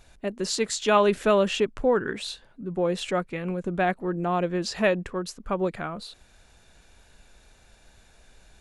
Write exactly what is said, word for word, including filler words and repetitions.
At the Six Jolly Fellowship Porters, the boy struck in with a backward nod of his head towards the public house.